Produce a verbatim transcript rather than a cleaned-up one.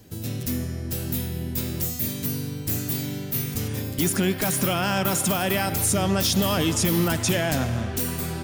Искры костра растворятся в ночной темноте.